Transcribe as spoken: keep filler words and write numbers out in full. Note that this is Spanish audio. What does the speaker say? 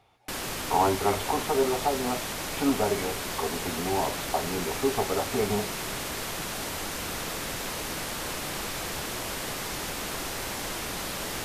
Con el transcurso de los años, Schulberger continuó expandiendo sus operaciones